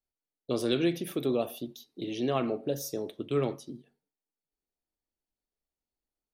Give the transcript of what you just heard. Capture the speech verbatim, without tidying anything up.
Dans un objectif photographique, il est généralement placé entre deux lentilles.